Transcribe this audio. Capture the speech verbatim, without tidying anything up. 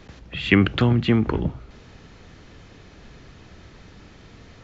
симптом dimple